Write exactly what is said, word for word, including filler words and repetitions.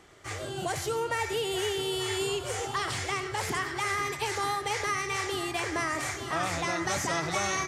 خوش اومدی اهلا و سهلا امام من امیر من اهلا و سهلا